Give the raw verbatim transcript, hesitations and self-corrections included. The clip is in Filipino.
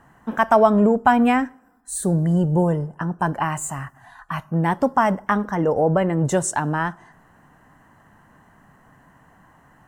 Ang katawang lupa niya, sumibol ang pag-asa at natupad ang kalooban ng Diyos Ama